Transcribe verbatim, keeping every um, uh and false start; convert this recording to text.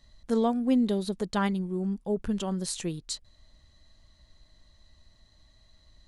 The long windows of the dining room opened on the street.